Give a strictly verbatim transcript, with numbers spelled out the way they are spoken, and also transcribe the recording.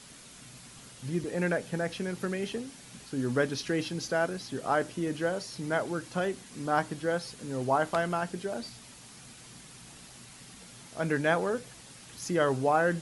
View the internet connection information, so your registration status, your I P address, network type, M A C address, and your Wi-Fi M A C address. Under network, see our wired